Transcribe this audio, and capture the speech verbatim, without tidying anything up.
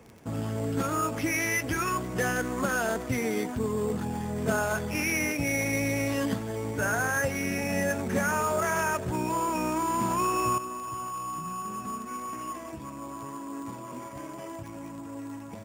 Untuk hidup dan matiku, tak ingin, tak ingin kau